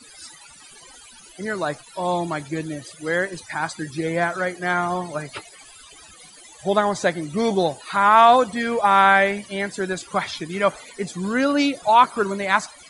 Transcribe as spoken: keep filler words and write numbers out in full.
And you're like, oh my goodness, where is Pastor Jay at right now? Like, hold on one second. Google, how do I answer this question? You know, it's really awkward when they ask,